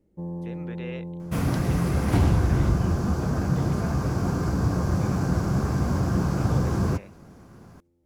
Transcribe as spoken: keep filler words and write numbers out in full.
全部で